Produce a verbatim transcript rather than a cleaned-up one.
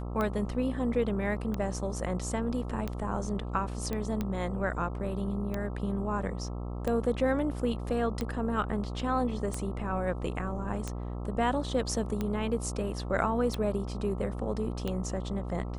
More than three hundred American vessels and seventy-five thousand officers and men were operating in European waters. Though the German fleet failed to come out and challenge the sea power of the Allies, the battleships of the United States were always ready to do their full duty in such an event.